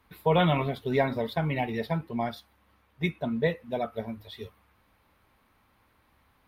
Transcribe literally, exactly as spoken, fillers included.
Foren els estudiants del Seminari de Sant Tomàs, dit també de la Presentació.